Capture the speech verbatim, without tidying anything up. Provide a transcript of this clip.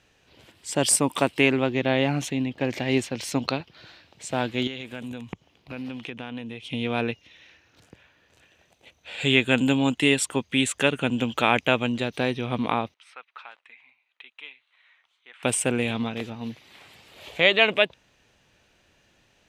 सरसों का तेल वगैरह यहाँ से ही निकलता है। ये सरसों का साग है। ये है गंदम, गंदम के दाने देखें ये वाले, ये गंदम होती है। इसको पीस कर गंदम का आटा बन जाता है जो हम आप सब खाते हैं। ठीक है, ये फसल है हमारे गांव में। है जनपद